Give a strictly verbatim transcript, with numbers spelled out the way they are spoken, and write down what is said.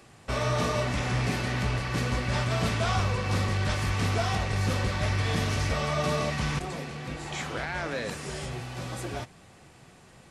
Travis.